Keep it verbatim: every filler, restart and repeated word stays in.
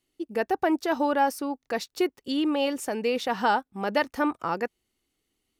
गतपञ्चहोरासु कश्चित् ई मेल्.सन्देशः मदर्थम् आगतः?